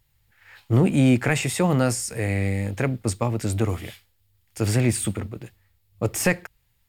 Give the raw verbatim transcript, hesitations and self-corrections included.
Ну і краще всього нас е, треба позбавити здоров'я. Це взагалі супер буде. Оце